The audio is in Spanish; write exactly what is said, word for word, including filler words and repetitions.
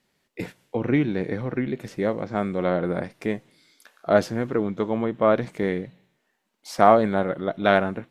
Es horrible, es horrible que siga pasando. La verdad es que a veces me pregunto cómo hay padres que saben la, la- la gran